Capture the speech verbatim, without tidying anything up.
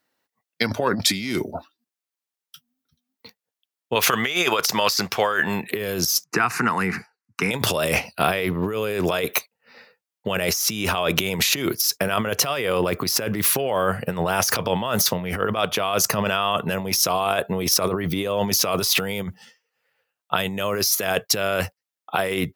important to you? Well, for me, what's most important is definitely gameplay. I really like when I see how a game shoots. And I'm going to tell you, like we said before, in the last couple of months, when we heard about Jaws coming out and then we saw it and we saw the reveal and we saw the stream, I noticed that uh, I